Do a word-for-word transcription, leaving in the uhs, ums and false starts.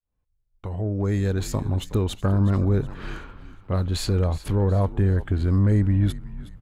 the whole way yet. It's something I'm still experimenting with, but I just said I'll throw it out there because it may be used